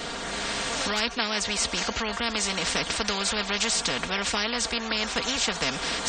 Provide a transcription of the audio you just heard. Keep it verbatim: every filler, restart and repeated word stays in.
Right now, as we speak, a program is in effect for those who have registered, where a file has been made for each of them